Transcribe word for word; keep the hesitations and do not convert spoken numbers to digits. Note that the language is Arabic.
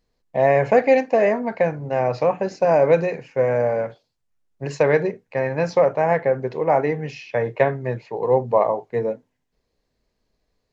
آه، فاكر انت ايام ما كان صلاح لسه بادئ في لسه بادئ كان الناس وقتها كانت بتقول عليه مش هيكمل في اوروبا او كده.